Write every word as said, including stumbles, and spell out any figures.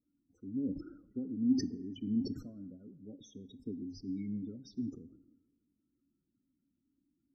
for more. What we need to do is we need to find out what sort of figures the unions are asking for.